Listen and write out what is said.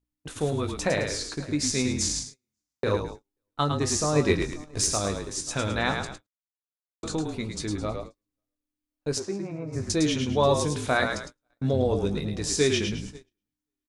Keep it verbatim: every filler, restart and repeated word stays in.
form of test could be seen still undecided beside this turnout. Talking to her as feeling indecision was in fact more than indecision.